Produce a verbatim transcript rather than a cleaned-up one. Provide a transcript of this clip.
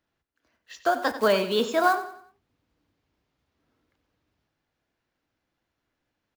Что такое весело?